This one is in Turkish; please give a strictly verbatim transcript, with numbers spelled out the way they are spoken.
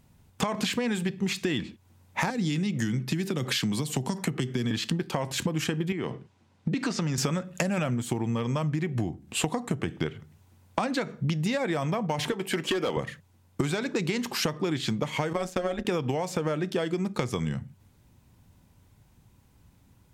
Tartışma henüz bitmiş değil. Her yeni gün Twitter akışımıza sokak köpeklerine ilişkin bir tartışma düşebiliyor. Bir kısım insanın en önemli sorunlarından biri bu. Sokak köpekleri. Ancak bir diğer yandan başka bir Türkiye de var. Özellikle genç kuşaklar içinde hayvanseverlik ya da doğa severlik yaygınlık kazanıyor.